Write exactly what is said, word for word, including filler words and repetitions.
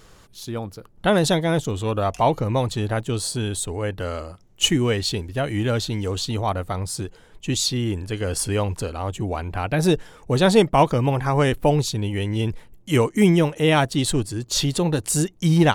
使用者。当然像刚才所说的、啊、宝可梦其实它就是所谓的趣味性比较娱乐性游戏化的方式去吸引这个使用者然后去玩它，但是我相信宝可梦它会风行的原因有运用 A R 技术只是其中的之一啦，